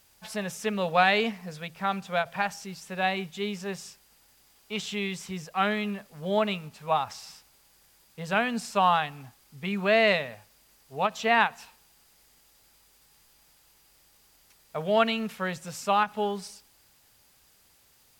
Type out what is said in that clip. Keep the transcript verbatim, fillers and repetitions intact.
In a similar way, as we come to our passage today, Jesus issues his own warning to us, his own sign, beware, watch out. A warning for his disciples